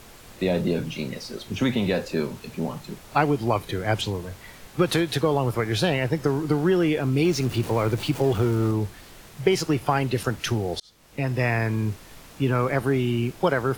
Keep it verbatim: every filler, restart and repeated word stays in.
the idea of geniuses, which we can get to if you want to. I would love to, absolutely. But to, to go along with what you're saying, I think the the really amazing people are the people who basically find different tools, and then, you know, every, whatever,